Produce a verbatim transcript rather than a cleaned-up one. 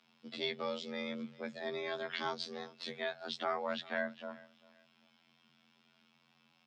Tebow's name with any other consonant to get a Star Wars character.